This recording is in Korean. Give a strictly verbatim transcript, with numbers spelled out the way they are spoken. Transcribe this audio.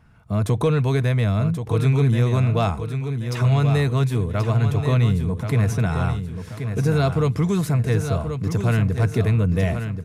어, 조건을 보게 되면 어, 보증금 이억 원과 창원 내 거주라고 하는 조건이 뭐 붙긴 했으나 어쨌든 앞으로 불구속 상태에서 이제 재판을 이제 받게 된 건데